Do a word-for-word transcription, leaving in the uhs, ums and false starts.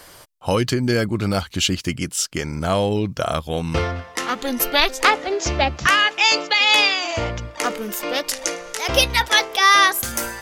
Heute in der Gute-Nacht-Geschichte geht's genau darum. Ab ins Bett, ab ins Bett, ab ins Bett, ab ins Bett, der Kinderpodcast.